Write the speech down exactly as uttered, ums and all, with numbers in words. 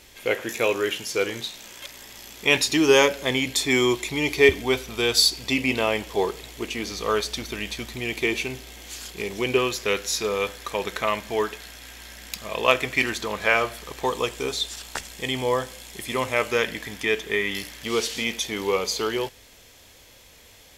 factory calibration settings. And to do that, I need to communicate with this D B nine port, which uses R S two thirty-two communication. In Windows, that's uh, called a COM port. Uh, a lot of computers don't have a port like this anymore. If you don't have that, you can get a U S B to uh, serial.